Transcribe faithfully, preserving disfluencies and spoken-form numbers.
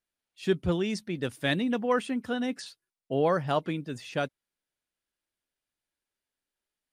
Should police be defending abortion clinics or helping to shut